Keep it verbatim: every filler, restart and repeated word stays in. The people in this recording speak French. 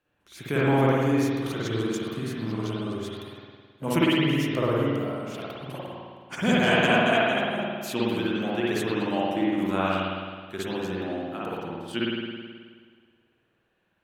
C'est clairement validé, c'est pour ça que j'ai osé sortir, sinon je n'aurais jamais osé sortir. Non, celui qui me dit que c'est pas valide, bah, je comprends. Si on devait demander quels sont les moments clés de l'ouvrage, quels sont les éléments importants.